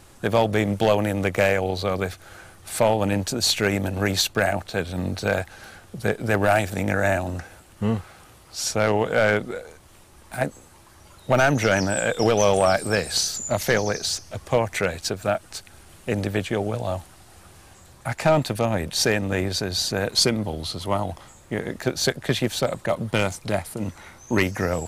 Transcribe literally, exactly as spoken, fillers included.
they've all been blown in the gales, or they've fallen into the stream and resprouted, and uh, they're, they're writhing around. Mm. So uh, I, when I'm drawing a willow like this, I feel it's a portrait of that individual willow. I can't avoid seeing these as uh, symbols as well, because you've sort of got birth, death and regrowth.